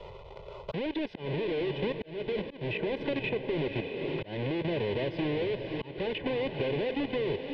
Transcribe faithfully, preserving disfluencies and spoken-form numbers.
હું જે સાંભળી રહ્યો છું તેના પર હું વિશ્વાસ કરી શકતો નથી. બેંગ્લોરના રહેવાસીઓએ આકાશમાં એક દરવાજો જોયો.